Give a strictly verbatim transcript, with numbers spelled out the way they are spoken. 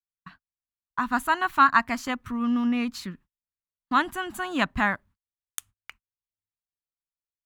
Afasa no fa akɛhyɛ puru no n'ekyir. Hɔn tenten yɛ pɛr.